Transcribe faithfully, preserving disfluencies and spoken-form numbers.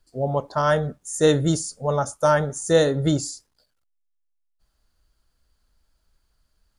One more time, service. One last time, service.